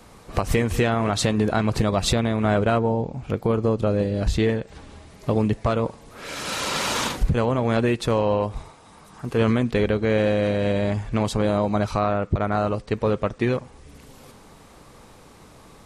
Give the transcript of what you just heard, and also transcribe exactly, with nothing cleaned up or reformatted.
paciencia. Una hemos tenido ocasiones, una de Bravo, recuerdo, otra de Asier, algún disparo. Pero bueno, como ya te he dicho anteriormente, creo que no hemos sabido manejar para nada los tiempos del partido.